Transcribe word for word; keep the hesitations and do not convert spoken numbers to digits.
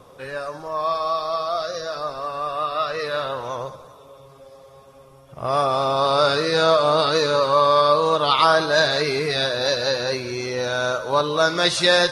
يور علي والله مشيت